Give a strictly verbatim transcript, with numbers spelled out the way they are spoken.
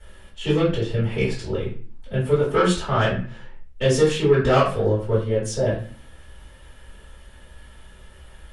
She looked at him hastily, and for the first time, as if she were doubtful of what he had said.